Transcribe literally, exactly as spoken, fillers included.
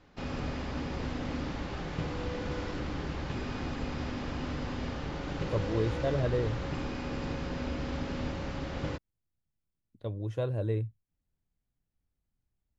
طب وشالها ليه؟ طب وشالها ليه؟